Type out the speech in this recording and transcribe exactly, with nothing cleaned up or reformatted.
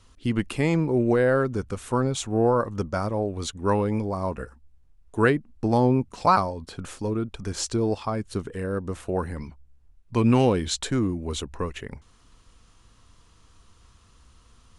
He became aware that the furnace roar of the battle was growing louder. Great blown clouds had floated to the still heights of air before him. The noise, too, was approaching.